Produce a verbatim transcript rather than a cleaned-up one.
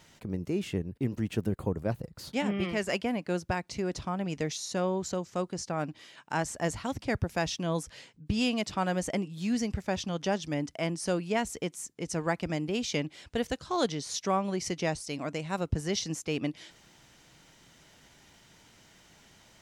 recommendation in breach of their code of ethics. Yeah, mm. because again, it goes back to autonomy. They're so, so focused on us as healthcare professionals being autonomous and using professional judgment. And so, yes, it's it's a recommendation, but if the college is strongly suggesting or they have a position statement,